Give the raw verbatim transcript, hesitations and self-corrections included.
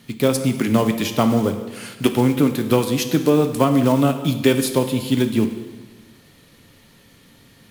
ефикасни при новите щамове. Допълнителните дози ще бъдат два милиона и деветстотин хиляди от